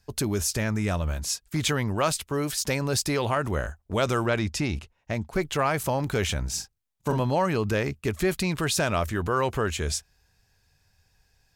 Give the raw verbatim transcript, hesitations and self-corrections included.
to withstand the elements, featuring rust-proof stainless steel hardware, weather-ready teak, and quick-dry foam cushions. For Memorial Day, get fifteen percent off your Burrow purchase